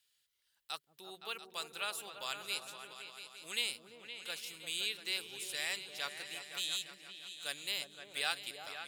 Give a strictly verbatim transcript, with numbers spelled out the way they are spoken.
अक्तूबर पंद्रह सौ बानुए च उ'नें कश्मीर दे हुसैन जक दी धी कन्नै ब्याह् कीता।